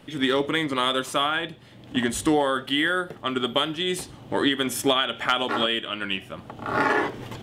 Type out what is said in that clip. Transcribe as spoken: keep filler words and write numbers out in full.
Each of the openings on either side, you can store gear under the bungees or even slide a paddle blade underneath them.